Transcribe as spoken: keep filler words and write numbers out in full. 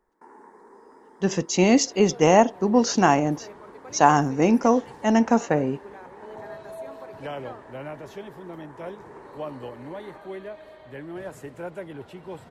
De fertsjinst is dêr dûbelsnijend, sa in winkel en in kafee. Claro, la natación es fundamental cuando no hay escuela, de alguna manera se trata que los chicos